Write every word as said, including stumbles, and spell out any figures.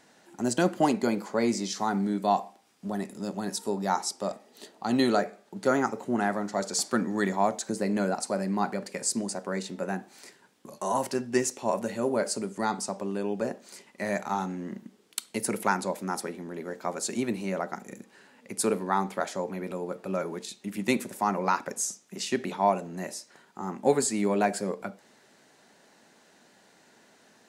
And there's no point going crazy to try and move up when it when it's full gas. But I knew, like, going out the corner, everyone tries to sprint really hard because they know that's where they might be able to get a small separation. But then after this part of the hill where it sort of ramps up a little bit, it, um, it sort of flans off, and that's where you can really recover. So even here, like, it's sort of around threshold, maybe a little bit below, which if you think for the final lap, it's it should be harder than this. Um, obviously, your legs are... are